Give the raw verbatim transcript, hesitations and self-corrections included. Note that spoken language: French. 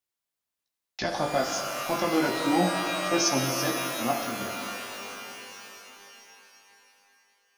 quatre impasse Quentin de la Tour, soixante-dix-sept Martigues